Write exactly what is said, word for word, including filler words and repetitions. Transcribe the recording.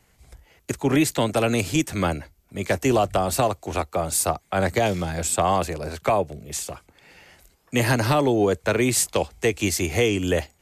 että kun Risto on tällainen hitman, mikä tilataan salkkunsa kanssa aina käymään jossain aasialaisessa kaupungissa, niin hän haluaa, että Risto tekisi heille